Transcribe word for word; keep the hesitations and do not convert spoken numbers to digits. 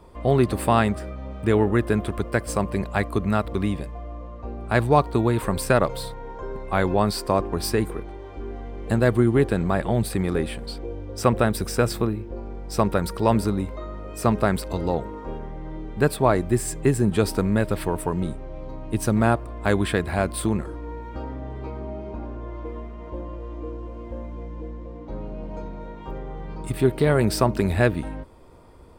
only to find they were written to protect something I could not believe in. I've walked away from setups I once thought were sacred, and I've rewritten my own simulations, sometimes successfully, sometimes clumsily, sometimes alone. That's why this isn't just a metaphor for me. It's a map I wish I'd had sooner. If you're carrying something heavy,